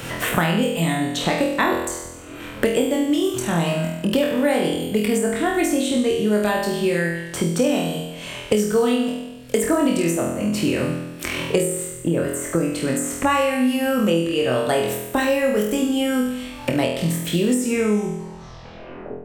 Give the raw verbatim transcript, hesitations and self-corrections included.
Find it and check it out. But in the meantime, get ready, because the conversation that you are about to hear today is going it's going to do something to you. It's you know it's going to inspire you. Maybe it'll light a fire within you. It might confuse you.